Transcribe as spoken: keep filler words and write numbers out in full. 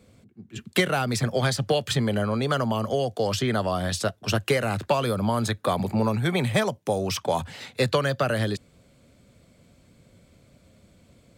keräämisen ohessa popsiminen on nimenomaan ok siinä vaiheessa, kun sä keräät paljon mansikkaa, mutta mun on hyvin helppo uskoa, että on epärehellistä.